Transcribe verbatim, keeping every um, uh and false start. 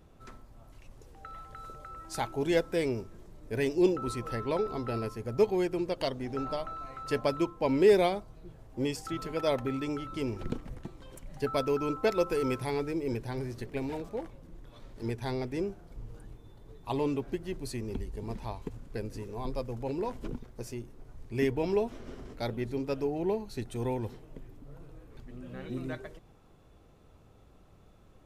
Sakuria teng ring un busi theklong ambian lase ka dok wetum ta karbi tum ta cepaduk pamera mistri thekadar building gi kim cepadodun pet lote imithang adim imithang si ceklem long po imithang adim alon do pigi pusi nili ke matha pensi no anta do bomlo asi le bomlo karbi tum ta do ulo si chorolo